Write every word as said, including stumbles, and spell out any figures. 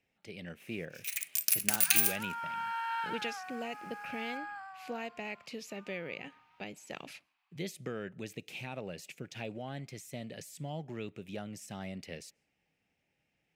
to interfere, could not do anything. We just let the crane fly back to Siberia by itself. This bird was the catalyst for Taiwan to send a small group of young scientists